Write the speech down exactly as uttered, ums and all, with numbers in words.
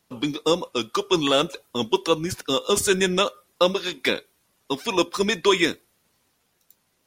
Bingham à Copenhague, un botaniste et enseignant américain, en fut le premier doyen.